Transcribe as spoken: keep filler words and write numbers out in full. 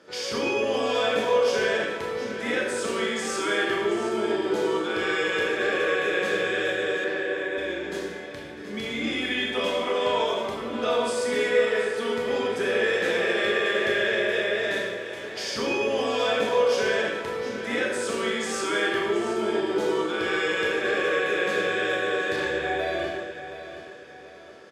Чуй, Боже, ждецу и sve ljude. Mir i dobro da u svijetu bude. Čuj, Bože, djecu i sve ljude.